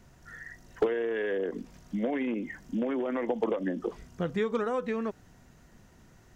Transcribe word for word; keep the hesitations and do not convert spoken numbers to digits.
fue muy, muy bueno el comportamiento. Partido Colorado tiene uno